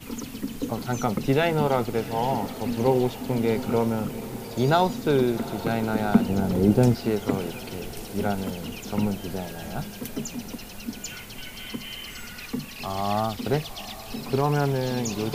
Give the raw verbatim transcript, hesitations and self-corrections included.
어, 잠깐 디자이너라 그래서 더 물어보고 싶은 게 그러면 인하우스 디자이너야 아니면 에이전시에서 이렇게 일하는 전문 디자이너야? 아 그래? 그러면은 요